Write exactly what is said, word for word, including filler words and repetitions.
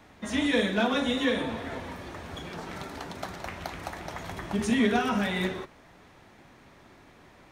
子瑜，兩位演員，葉子瑜啦係。